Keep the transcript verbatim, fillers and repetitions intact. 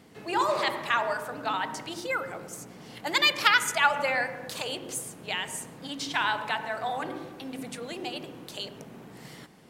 We all have power from God to be heroes. And then I passed out their capes. Yes, each child got their own individually made cape.